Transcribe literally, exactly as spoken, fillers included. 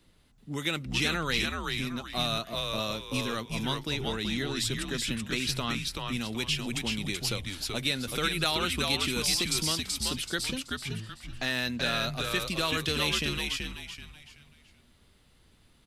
We're going to generate, generate you know, uh, uh, uh, either a, a monthly or a yearly subscription, subscription based on, based on you know which you know, which, which one you do. One so, you do. so again, the thirty dollars will get you a six month six subscription, subscription, and uh, a fifty dollar donation. donation